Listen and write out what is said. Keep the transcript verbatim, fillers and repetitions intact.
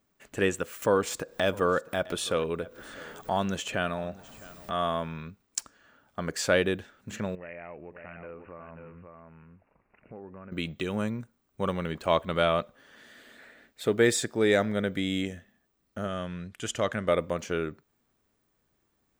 Today is the first ever episode on this channel. Um, I'm excited. I'm just going to lay out what kind of, um, what we're going to be doing, what I'm going to be talking about. So basically, I'm going to be um, just talking about a bunch of